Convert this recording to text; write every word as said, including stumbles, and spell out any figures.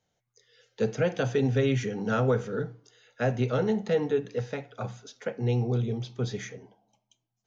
The threat of invasion, however, had the unintended effect of threatening William's position.